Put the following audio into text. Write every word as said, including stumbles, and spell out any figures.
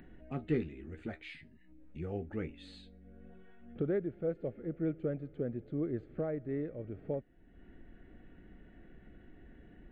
Our daily reflection, Your Grace. Today, the first of April twenty twenty-two, is Friday of the fourth